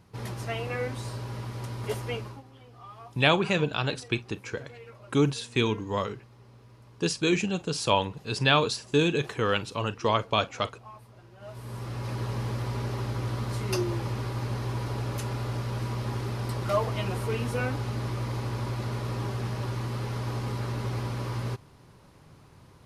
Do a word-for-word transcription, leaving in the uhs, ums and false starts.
containers. It's been cooling off. Now we have an unexpected track, Goods Field Road. This version of the song is now its third occurrence on a drive-by truck. To go in the freezer.